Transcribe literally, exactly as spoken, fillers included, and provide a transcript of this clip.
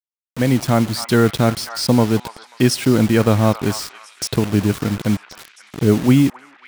many times with stereotypes. Some of it is true and the other half is, is totally different. And uh, we